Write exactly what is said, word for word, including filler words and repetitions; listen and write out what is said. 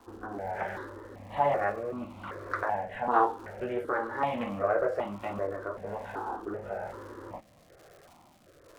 ถ้าอย่างนั้นทางเรารีฟันให้ หนึ่งร้อยเปอร์เซ็นต์ เต็มเลยนะครับคุณลูกค้า